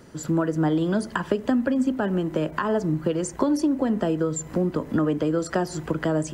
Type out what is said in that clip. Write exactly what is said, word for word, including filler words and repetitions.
Los tumores malignos afectan principalmente a las mujeres con cincuenta y dos punto noventa y dos casos por cada